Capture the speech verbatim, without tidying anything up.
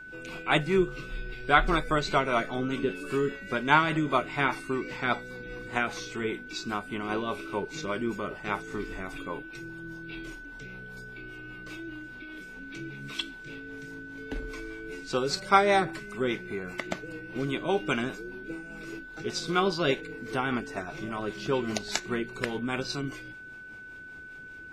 I do, back when I first started, I only did fruit, but now I do about half fruit, half half straight snuff. You know, I love Coke, so I do about half fruit, half Coke. So this Kayak grape here, when you open it, it smells like Dimetapp, you know, like children's grape cold medicine.